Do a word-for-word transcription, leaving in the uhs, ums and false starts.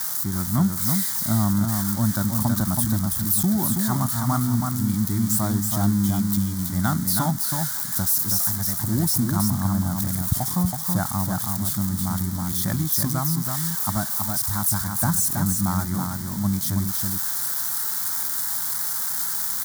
Wieder, ne? ähm, ähm, und dann und kommt er natürlich noch dazu und Kameramann, in dem Fall Gianni Di Venanzo, das ist einer der großen Kameramänner der Epoche, der arbeitet nicht nur mit Mario Monicelli zusammen, aber, aber die Tatsache, dass er mit Mario Monicelli